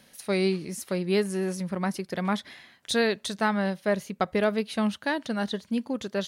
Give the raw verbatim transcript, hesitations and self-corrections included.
swojej, swojej wiedzy, z informacji, które masz, czy czytamy w wersji papierowej książkę, czy na czytniku, czy też